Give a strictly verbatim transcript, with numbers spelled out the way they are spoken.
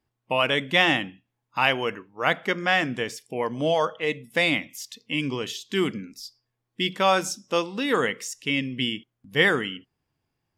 But again, I would recommend this for more advanced English students because the lyrics can be very